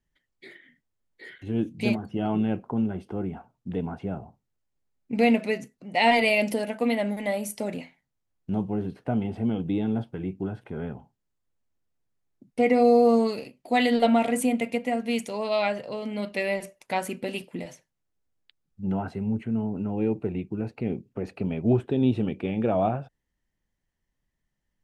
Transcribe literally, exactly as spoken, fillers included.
Eso es Bien. demasiado nerd con la historia, demasiado. Bueno, pues, a ver, eh, entonces recomiéndame una historia. No, por eso es que también se me olvidan las películas que veo. Pero, ¿cuál es la más reciente que te has visto o, has- o no te ves casi películas? No hace mucho no, no veo películas que, pues, que me gusten y se me queden grabadas.